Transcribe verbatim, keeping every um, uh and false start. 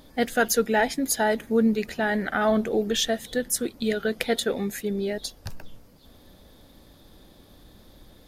Etwa zur gleichen Zeit wurden die kleinen A und O-Geschäfte zu ihre Kette umfirmiert.